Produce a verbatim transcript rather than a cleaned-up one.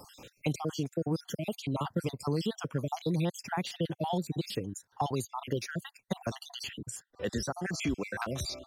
Intelligent four-wheel drive cannot prevent collisions or provide enhanced traction in all conditions. Always monitor traffic and other conditions. A Designer two warehouse.